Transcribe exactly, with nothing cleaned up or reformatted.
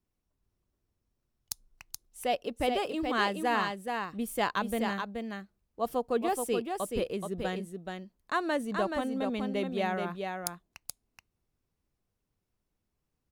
Sɛ ipɛdɛ ihu aza bisa abena. Wɔfa kodwo se ɔpɛ eziban. Amazi dɔkɔn memenda biara.